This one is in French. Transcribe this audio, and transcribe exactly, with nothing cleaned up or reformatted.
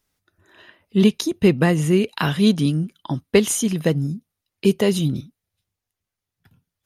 L'équipe est basée à Reading en Pennsylvanie, États-Unis.